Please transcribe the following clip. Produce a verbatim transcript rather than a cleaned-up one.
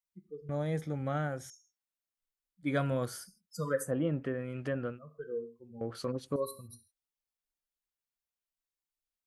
y pues no es lo más, digamos, sobresaliente de Nintendo, ¿no? Pero como son los juegos con